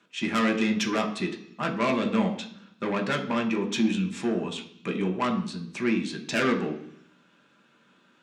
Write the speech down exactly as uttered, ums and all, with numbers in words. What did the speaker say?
She hurriedly interrupted. "I'd rather not, though I don't mind your twos and fours, but your ones and threes are terrible."